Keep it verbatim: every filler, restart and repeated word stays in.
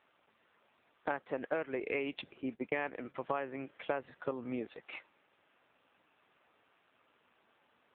At an early age, he began improvising classical music.